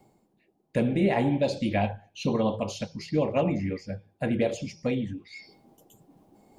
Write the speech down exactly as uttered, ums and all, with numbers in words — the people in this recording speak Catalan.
També ha investigat sobre la persecució religiosa a diversos països.